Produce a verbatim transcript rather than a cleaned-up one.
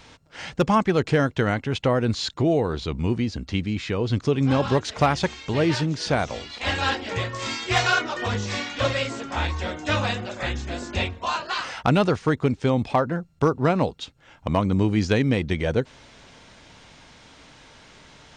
The popular character actor starred in scores of movies and T V shows, including Mel Brooks' classic Blazing Saddles. Another frequent film partner, Burt Reynolds. Among the movies they made together,